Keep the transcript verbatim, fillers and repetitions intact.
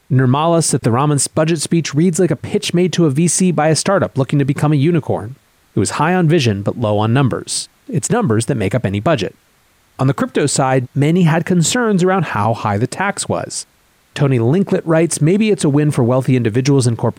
Nirmala Sitharaman's budget speech reads like a pitch made to a V C by a startup looking to become a unicorn. It was high on vision but low on numbers. It's numbers that make up any budget. On the crypto side, many had concerns around how high the tax was. Tony Linklet writes, maybe it's a win for wealthy individuals and corporations